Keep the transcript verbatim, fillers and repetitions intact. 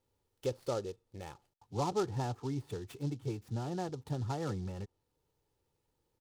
Get started now. Robert Half research indicates nine out of ten hiring managers